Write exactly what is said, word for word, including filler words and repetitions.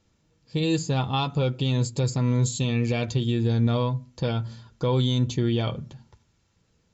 He is up against something that is not going to yield.